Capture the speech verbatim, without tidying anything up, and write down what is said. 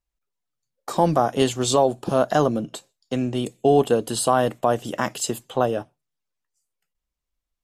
Combat is resolved per element, in the order desired by the active player.